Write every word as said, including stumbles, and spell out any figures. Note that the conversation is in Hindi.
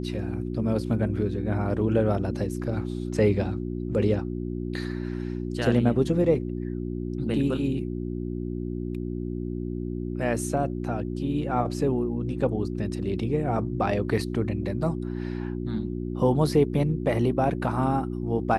अच्छा, तो मैं उसमें कंफ्यूज हो गया। हाँ, रूलर वाला था इसका। सही कहा, बढ़िया। चलिए मैं चलिए। पूछूं फिर एक बिल्कुल। कि ऐसा था कि आपसे वो- उन्हीं का पूछते हैं। चलिए ठीक है, आप बायो के स्टूडेंट हैं तो हम्म होमोसेपियन पहली बार कहाँ वो